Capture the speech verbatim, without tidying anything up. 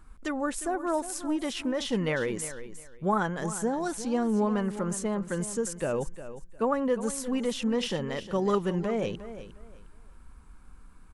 There were several Swedish missionaries, one a zealous young woman from San Francisco going to the Swedish mission at Golovin Bay.